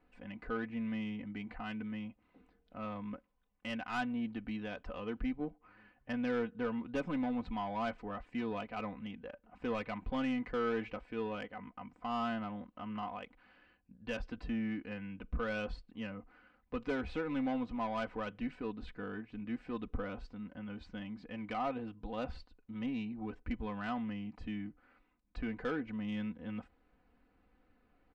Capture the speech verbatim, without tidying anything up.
and encouraging me and being kind to me. Um, and I need to be that to other people. And there, there are definitely moments in my life where I feel like I don't need that. I feel like I'm plenty encouraged. I feel like I'm, I'm fine. I don't, I'm not like destitute and depressed, you know. But there are certainly moments in my life where I do feel discouraged and do feel depressed and, and those things. And God has blessed me with people around me to, to encourage me in, in the